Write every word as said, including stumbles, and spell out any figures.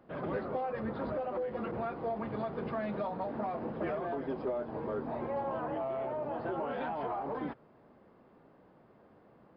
We're spotting. We just got to move on the platform. We can let the train go. No problem. Yeah, we can charge for emergency. Uh,